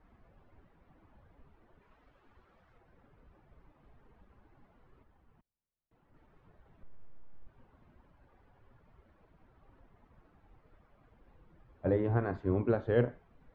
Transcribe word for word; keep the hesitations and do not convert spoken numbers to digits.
Vale, Johanna, ha sido un placer.